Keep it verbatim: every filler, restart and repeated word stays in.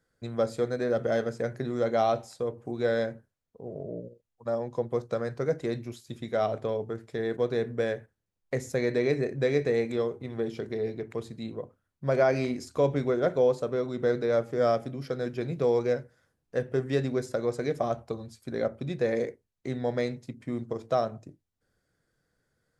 l'invasione della privacy anche di un ragazzo oppure un, una- un comportamento cattivo è giustificato perché potrebbe essere dele- deleterio invece che, che positivo. Magari scopri quella cosa, però lui perde la, fi- la fiducia nel genitore e per via di questa cosa che hai fatto non si fiderà più di te in momenti più importanti.